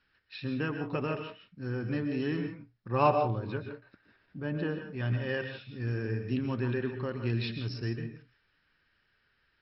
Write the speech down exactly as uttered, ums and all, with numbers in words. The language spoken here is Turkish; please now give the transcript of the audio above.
Şimdi bu kadar e, ne bileyim rahat olacak. Bence yani eğer e, dil modelleri bu kadar gelişmeseydi